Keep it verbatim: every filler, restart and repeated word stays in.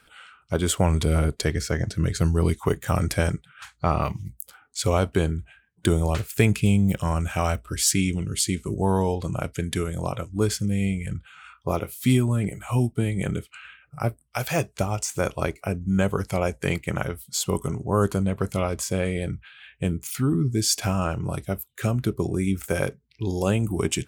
I just wanted to take a second to make some really quick content. Um, so I've been doing a lot of thinking on how I perceive and receive the world, and I've been doing a lot of listening and a lot of feeling and hoping. And if I've I've had thoughts that like I never thought I'd think, and I've spoken words I never thought I'd say, and and through this time, like I've come to believe that language